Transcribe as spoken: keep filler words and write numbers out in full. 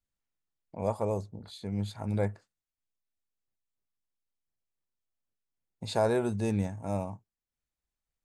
لا خلاص، مش مش هنركز. مش عليه الدنيا اه.